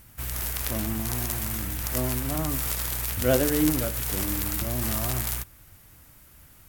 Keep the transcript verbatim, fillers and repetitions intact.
Going on, going on. Brother Reading got the thing going on.